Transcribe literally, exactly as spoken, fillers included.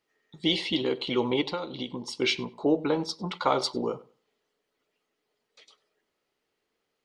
Wie viele Kilometer liegen zwischen Koblenz und Karlsruhe?